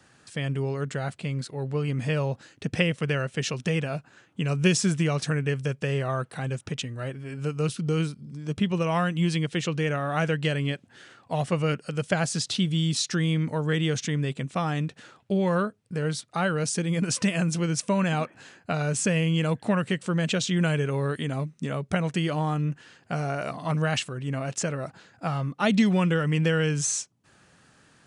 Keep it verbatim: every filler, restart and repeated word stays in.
FanDuel or DraftKings or William Hill to pay for their official data. You know, this is the alternative that they are kind of pitching, right? The, those those the people that aren't using official data are either getting it off of a, the fastest T V stream or radio stream they can find, or there's Ira sitting in the stands with his phone out, uh, saying, you know, corner kick for Manchester United, or you know, you know, penalty on uh, on Rashford, you know, et cetera. Um, I do wonder. I mean, there is.